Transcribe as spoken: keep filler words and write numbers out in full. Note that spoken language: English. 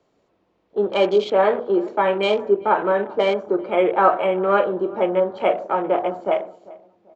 In addition, its finance department plans to carry out annual independent checks on the assets